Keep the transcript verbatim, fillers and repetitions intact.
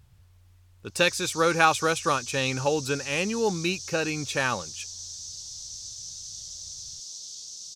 The Texas Roadhouse restaurant chain holds an annual meat cutting challenge.